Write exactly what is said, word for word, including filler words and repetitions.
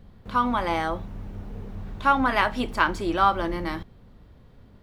ท่องมาแล้วท่องมาแล้วผิดสามสี่รอบแล้วเนี่ยนะ